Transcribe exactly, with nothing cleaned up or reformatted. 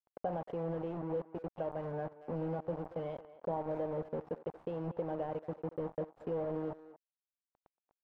ma che uno dei due si ritrova in una, in una posizione comoda, nel senso che sente magari queste sensazioni